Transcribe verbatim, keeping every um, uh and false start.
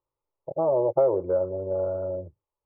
اه بحاول يعني.